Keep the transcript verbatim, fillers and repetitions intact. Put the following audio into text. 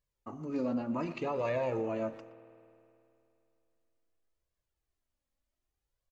हाँ, मुझे गाना है भाई, क्या गाया है वो आयात।